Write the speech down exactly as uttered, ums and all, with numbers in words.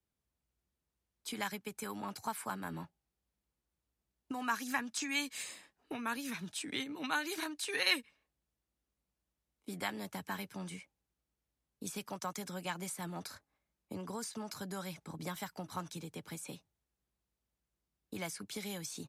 Tu l'as répété au moins trois fois, maman. Mon mari va me tuer, mon mari va me tuer, mon mari va me tuer. Vidam ne t'a pas répondu. Il s'est contenté de regarder sa montre, une grosse montre dorée pour bien faire comprendre qu'il était pressé. Il a soupiré aussi,